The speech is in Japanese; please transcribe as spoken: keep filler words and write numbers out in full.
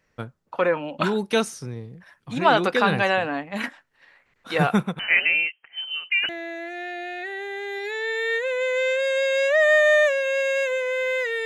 はい。これも。陽キャっすね。あれ、陽キャ今だと考えじゃないですか。られない。いや、